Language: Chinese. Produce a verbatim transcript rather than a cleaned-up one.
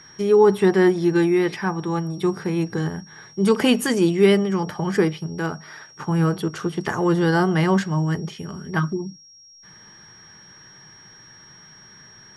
我觉得一个月差不多，你就可以跟你就可以自己约那种同水平的朋友就出去打，我觉得没有什么问题了。然后